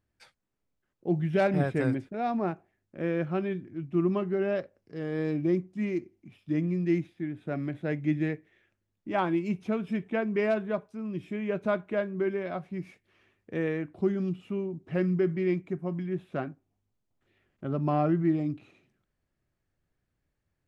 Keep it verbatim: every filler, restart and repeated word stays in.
O güzel bir Evet, şey evet. mesela ama e, hani duruma göre e, renkli rengini değiştirirsen mesela gece yani iç çalışırken beyaz yaptığın ışığı yatarken böyle hafif e, koyumsu pembe bir renk yapabilirsen ya da mavi bir renk